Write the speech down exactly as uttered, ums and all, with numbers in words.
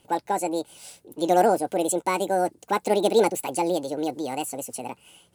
qualcosa di, di doloroso oppure di simpatico, quattro righe prima tu stai già lì e dici oh mio Dio adesso che succederà.